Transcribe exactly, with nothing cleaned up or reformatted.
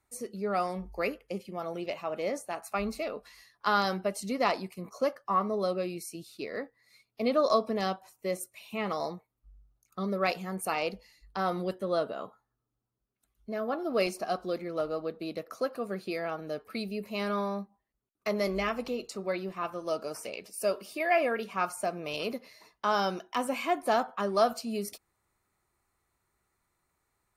your own, great. If you want to leave it how it is, that's fine too. Um, but to do that, you can click on the logo you see here, and it'll open up this panel on the right-hand side um, with the logo. Now, one of the ways to upload your logo would be to click over here on the preview panel and then navigate to where you have the logo saved. So here I already have some made. Um, as a heads up, I love to use